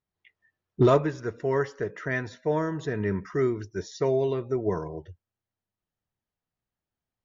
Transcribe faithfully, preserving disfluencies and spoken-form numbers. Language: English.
Love is the force that transforms and improves the soul of the world.